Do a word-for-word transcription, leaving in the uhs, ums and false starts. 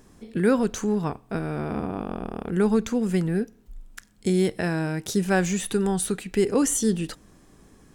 le retour, euh, le retour veineux, et euh, qui va justement s'occuper aussi du